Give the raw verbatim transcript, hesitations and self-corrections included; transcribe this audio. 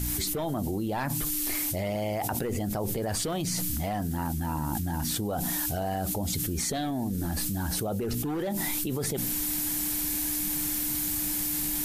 estômago, o hiato, é, apresenta alterações, né, na, na, na sua uh, constituição, na, na sua abertura, e você